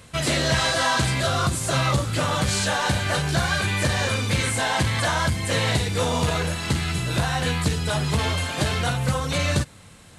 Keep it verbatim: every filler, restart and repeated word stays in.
Till alla de som korsar Atlanten, visat att det går. Världen tittar på, ända från